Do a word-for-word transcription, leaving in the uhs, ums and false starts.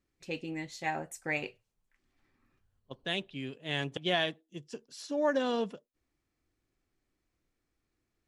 taking this show. It's great. Well, thank you. And yeah, it's sort of